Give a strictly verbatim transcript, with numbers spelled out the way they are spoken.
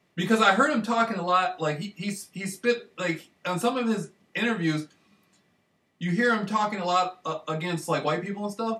Because I heard him talking a lot, like, he, he, he spit, like, on some of his interviews, you hear him talking a lot uh, against, like, white people and stuff.